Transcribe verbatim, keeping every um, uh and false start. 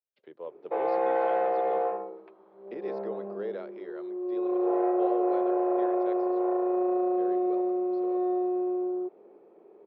People up. The Boise DeFi, how's it going? It is going great out here. I'm dealing with a lot of fall weather here in Texas. Very welcome. So